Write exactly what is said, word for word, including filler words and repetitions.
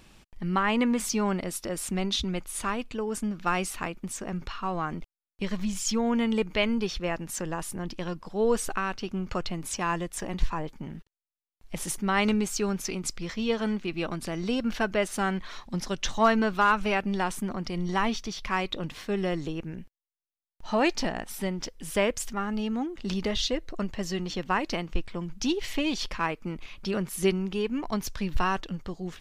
Meine Mission ist es, Menschen mit zeitlosen Weisheiten zu empowern, ihre Visionen lebendig werden zu lassen und ihre großartigen Potenziale zu entfalten. Es ist meine Mission zu inspirieren, wie wir unser Leben verbessern, unsere Träume wahr werden lassen und in Leichtigkeit und Fülle leben. Heute sind Selbstwahrnehmung, Leadership und persönliche Weiterentwicklung die Fähigkeiten, die uns Sinn geben, uns privat und beruflich